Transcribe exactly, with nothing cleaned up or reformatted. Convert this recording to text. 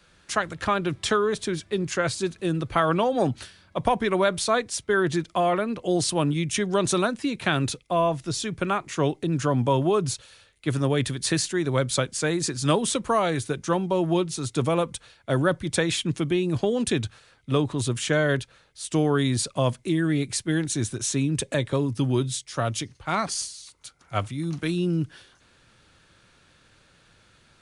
attract the kind of tourist who's interested in the paranormal. A popular website, Spirited Ireland, also on YouTube, runs a lengthy account of the supernatural in Drumbo Woods. Given the weight of its history, the website says it's no surprise that Drumbo Woods has developed a reputation for being haunted. Locals have shared stories of eerie experiences that seem to echo the woods' tragic past. Have you been